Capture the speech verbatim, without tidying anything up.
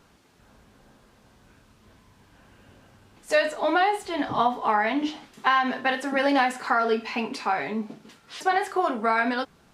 So it's almost an olive orange, um, but it's a really nice corally pink tone. This one is called Rome.